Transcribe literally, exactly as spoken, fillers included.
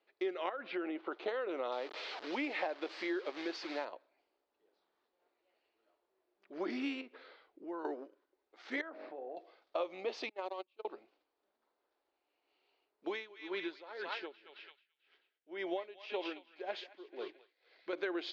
In our journey for Karen and I, we had the fear of missing out. We were fearful of missing out on children. We, we, we desired children. We wanted children desperately. But there was